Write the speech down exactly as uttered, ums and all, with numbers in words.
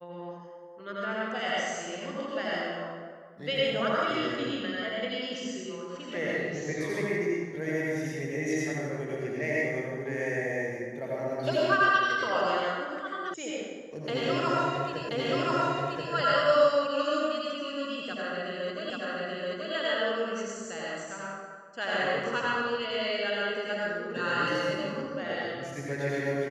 non andranno persi, è molto bello. Vedo anche il film, è bellissimo, il film è Eh, le persone bellissimo. che ti praticamente si medesimano in quello che leggono, oppure trovano la Lo fanno nella storia, lo fanno nella Sì, è il loro compito, è il loro compito, è il loro, il loro obiettivo di vita, praticamente, quella, praticamente, quella è la loro esistenza. Cioè, non fanno dire la letteratura, è molto bello. Queste pagine